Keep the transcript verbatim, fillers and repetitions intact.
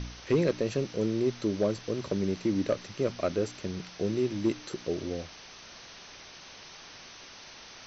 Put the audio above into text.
Paying attention only to one's own community without thinking of others can only lead to a war.